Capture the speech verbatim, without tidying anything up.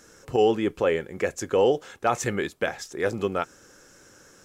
poorly you're playing and gets a goal, that's him at his best. He hasn't done that.